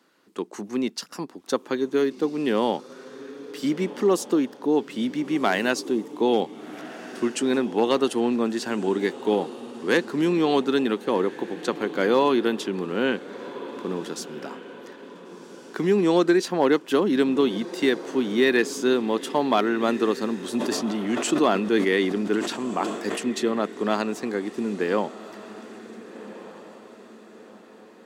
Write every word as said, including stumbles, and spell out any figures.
또 구분이 참 복잡하게 되어 있더군요. 비비 플러스도 있고 비비비 마이너스도 있고 둘 중에는 뭐가 더 좋은 건지 잘 모르겠고 왜 금융용어들은 이렇게 어렵고 복잡할까요? 이런 질문을 보내오셨습니다. 금융용어들이 참 어렵죠. 이름도 이티에프, 이엘에스 뭐 처음 말을만 들어서는 무슨 뜻인지 유추도 안 되게 이름들을 참 막 대충 지어놨구나 하는 생각이 드는데요.